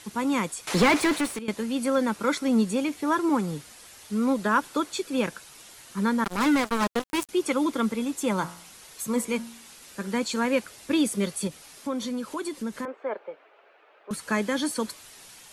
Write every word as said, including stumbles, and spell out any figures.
понять. Я тетю Свету видела на прошлой неделе в филармонии. Ну да, в тот четверг. Она нормальная была, только из Питера утром прилетела. В смысле, когда человек при смерти, он же не ходит на концерты. Пускай даже собственно.